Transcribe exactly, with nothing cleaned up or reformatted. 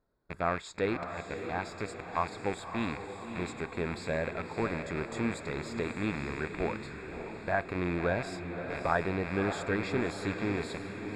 of our state at the fastest possible speed, Mister Kim said, according to a Tuesday state media report. Back in the U S, the Biden administration is seeking the